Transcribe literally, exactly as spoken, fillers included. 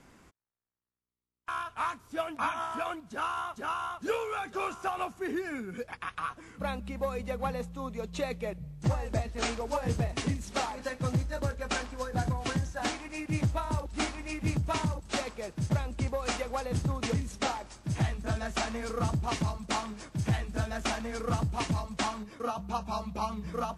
Action, action, ya, ya. You record start off here. Frankie Boy llegó al estudio, check it. Vuelve, te digo, vuelve. It's back. Y te escondiste porque Frankie Boy va a comenzar. Di-di-di-di-pow, di-di-di-di-pow. Check it. Frankie Boy llegó al estudio, it's back. Entra en la escena y rapa pam pam. Entra en la escena y rapa pam pam. Rapa pam pam, rap.